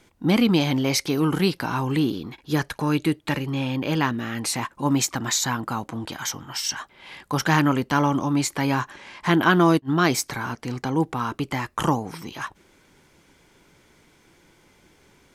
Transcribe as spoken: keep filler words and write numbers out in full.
Merimiehen leski Ulrika Aulin jatkoi tyttärineen elämäänsä omistamassaan kaupunkiasunnossa. Koska hän oli talon omistaja, hän anoi maistraatilta lupaa pitää krouvia.